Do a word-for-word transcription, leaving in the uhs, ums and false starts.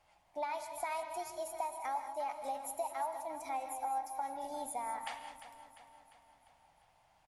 Gleichzeitig ist das auch der letzte Aufenthaltsort von Lisa.